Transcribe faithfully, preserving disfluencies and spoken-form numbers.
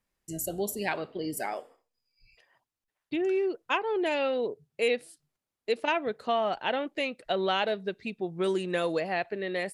And so we'll see how it plays out. Do you, I don't know if, if I recall, I don't think a lot of the people really know what happened in that